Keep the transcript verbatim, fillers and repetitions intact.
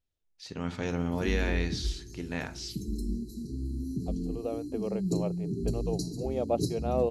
Si no me falla la memoria, es Gilneas. Absolutamente correcto, Martín. Te noto muy apasionado